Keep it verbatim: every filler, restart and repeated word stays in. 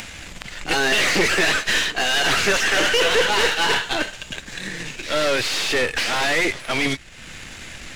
Oh shit! Alright, I mean.